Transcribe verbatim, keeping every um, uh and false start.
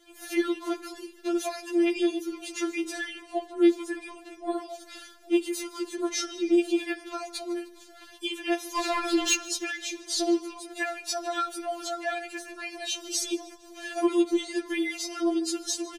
Even if